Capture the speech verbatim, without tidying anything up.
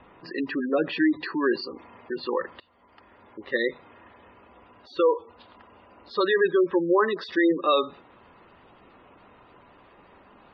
into luxury tourism resort. Okay? So, Saudi Arabia is going from one extreme of